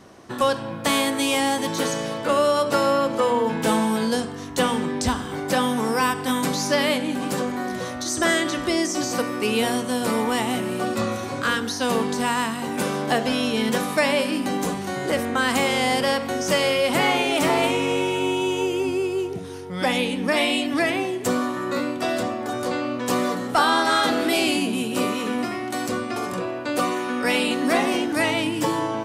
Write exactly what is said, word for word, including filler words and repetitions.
Foot and the other just go, go, go. Don't look, don't talk, don't rock, don't say. Just mind your business, look the other way. I'm so tired of being afraid. Lift my head up and say, hey, hey. Rain, rain, rain, fall on me. Rain, rain.